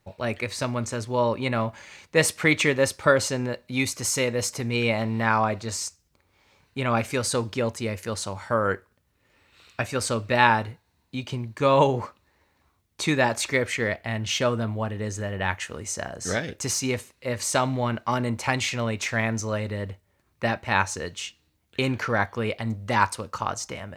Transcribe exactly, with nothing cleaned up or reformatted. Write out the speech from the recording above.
Like if someone says, well, you know, this preacher, this person used to say this to me, and now I just, you know, I feel so guilty. I feel so hurt. I feel so bad. You can go to that scripture and show them what it is that it actually says. Right. To see if, if someone unintentionally translated that passage incorrectly, and that's what caused damage.